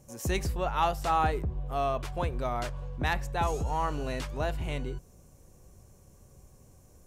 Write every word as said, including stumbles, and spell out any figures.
He's a six foot outside uh, point guard, maxed out arm length, left-handed.